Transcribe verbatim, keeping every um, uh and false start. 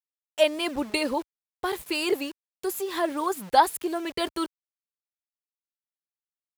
ਇੰਨੇ ਬੁੱਢੇ ਹੋ ਪਰ ਫਿਰ ਵੀ ਤੁਸੀਂ ਹਰ ਰੋਜ਼ ਦਸ ਕਿਲੋਮੀਟਰ ਤੁਰ